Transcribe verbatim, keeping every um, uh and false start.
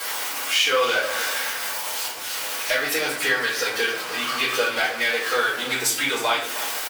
show that everything with pyramids, like you can get the magnetic, or you can get the speed of light.